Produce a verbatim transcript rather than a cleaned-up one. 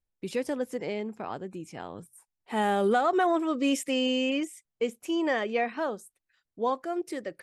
Be sure to listen in for all the details. Hello, my wonderful beasties. It's Tina, your host. Welcome to the